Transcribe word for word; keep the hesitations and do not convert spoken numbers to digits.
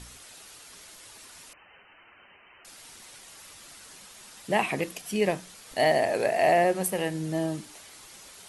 لا، حاجات كتيرة. آه، آه، مثلا